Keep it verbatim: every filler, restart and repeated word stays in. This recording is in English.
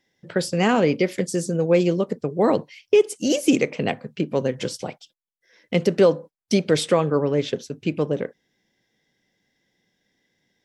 personality, differences in the way you look at the world, it's easy to connect with people that are just like you and to build deeper, stronger relationships with people that are